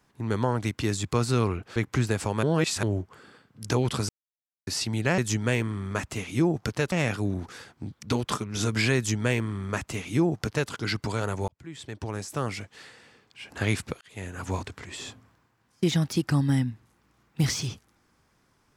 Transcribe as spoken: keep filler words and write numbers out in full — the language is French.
Il me manque des pièces du puzzle. Avec plus d'informations ou d'autres similaires du même matériau, peut-être, ou d'autres objets du même matériau, peut-être que je pourrais en avoir plus, mais pour l'instant, je, je n'arrive pas à rien à voir de plus. C'est gentil quand même. Merci.